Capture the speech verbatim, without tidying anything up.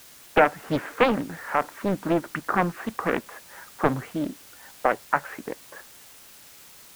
that his friend had simply become separate from him by accident.